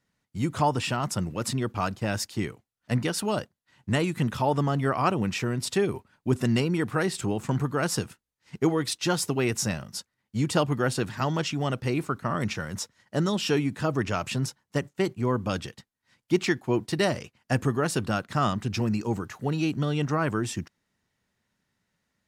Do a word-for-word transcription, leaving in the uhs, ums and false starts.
You call the shots on what's in your podcast queue. And guess what? Now you can call them on your auto insurance too with the Name Your Price tool from Progressive. It works just the way it sounds. You tell Progressive how much you want to pay for car insurance, and they'll show you coverage options that fit your budget. Get your quote today at Progressive dot com to join the over twenty-eight million drivers who...